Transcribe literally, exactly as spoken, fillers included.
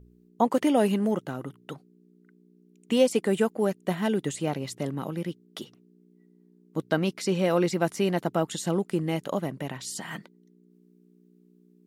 Onko tiloihin murtauduttu? Tiesikö joku, että hälytysjärjestelmä oli rikki? Mutta miksi he olisivat siinä tapauksessa lukinneet oven perässään?